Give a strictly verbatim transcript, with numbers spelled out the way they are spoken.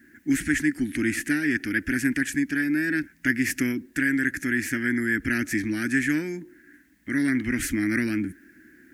Úspešný kulturista, je to reprezentačný tréner, takisto tréner, ktorý sa venuje práci s mládežou. Roland Brossman. Roland,